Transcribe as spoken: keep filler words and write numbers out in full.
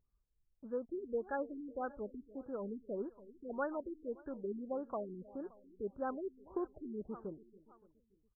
যদি বেকাৰজনে তেওঁৰ প্ৰতিশ্ৰুতি অনুসৰি সময়মতে কেকটো ডেলিভাৰী কৰা নাছিল, তেতিয়া মোৰ খুব খং উঠিছিল।